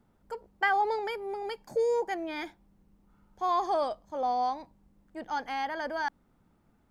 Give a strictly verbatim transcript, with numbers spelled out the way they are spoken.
ก็แปลว่ามึงไม่มึงไม่คู่กันไงพอเหอะขอร้องหยุดอ่อนแอได้แล้วด้วย